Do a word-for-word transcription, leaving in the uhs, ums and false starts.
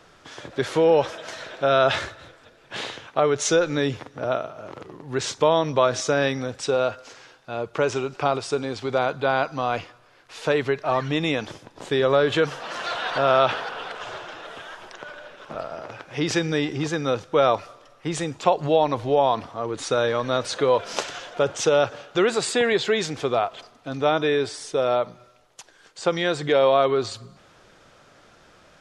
Before uh, I would certainly uh, respond by saying that uh, uh, President Patterson is without doubt my favorite Arminian theologian. Uh, uh, he's in the he's in the well he's in top one of one, I would say, on that score. But uh, there is a serious reason for that, and that is uh, some years ago I was